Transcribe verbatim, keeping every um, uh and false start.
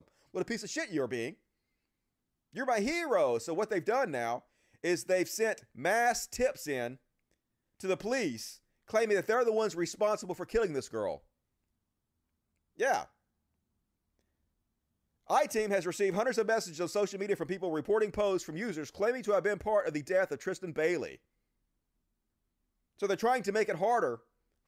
What a piece of shit you're being. You're my hero. So what they've done now is they've sent mass tips in to the police claiming that they're the ones responsible for killing this girl. Yeah. I-Team has received hundreds of messages on social media from people reporting posts from users claiming to have been part of the death of Tristan Bailey. So they're trying to make it harder